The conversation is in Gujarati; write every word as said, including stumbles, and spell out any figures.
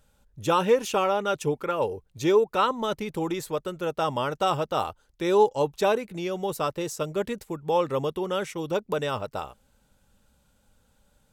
જાહેર શાળાના છોકરાઓ, જેઓ કામમાંથી થોડી સ્વતંત્રતા માણતા હતા, તેઓ ઔપચારિક નિયમો સાથે સંગઠિત ફૂટબોલ રમતોના શોધક બન્યા હતા.